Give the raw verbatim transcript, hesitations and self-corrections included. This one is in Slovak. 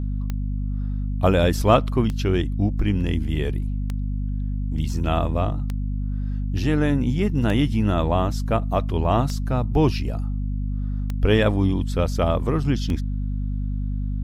ale aj Sládkovičovej úprimnej viery. Vyznáva, že len jedna jediná láska, a to láska Božia, prejavujúca sa v rozličných